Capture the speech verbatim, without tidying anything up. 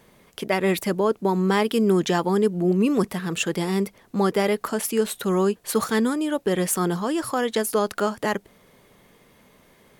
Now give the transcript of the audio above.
که در ارتباط با مرگ نوجوان بومی متهم شده‌اند، مادر کاسیوس تروی سخنانی را به رسانه‌های خارج از دادگاه در